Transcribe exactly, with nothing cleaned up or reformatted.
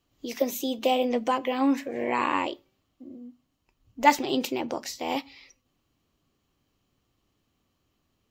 You can see there in the background, right? That's my internet box there.